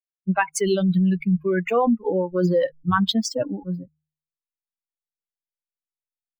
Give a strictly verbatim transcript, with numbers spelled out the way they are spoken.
back to London looking for a job, or was it Manchester? What was it?